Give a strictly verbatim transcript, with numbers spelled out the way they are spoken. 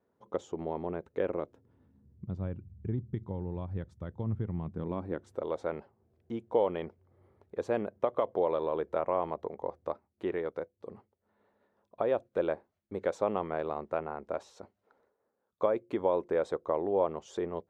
rohkaissut mua monet kerrat. Mä sain rippikoululahjaksi tai konfirmaation lahjaksi tällaisen ikonin, ja sen takapuolella oli tämä Raamatun kohta kirjoitettuna. Ajattele, mikä sana meillä on tänään tässä. Kaikki valtias, joka on luonut sinut,